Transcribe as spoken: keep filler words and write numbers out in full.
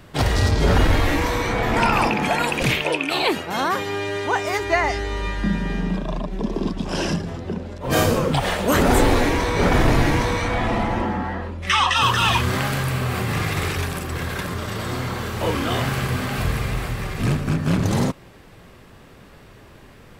Huh? What is that? What? Oh no!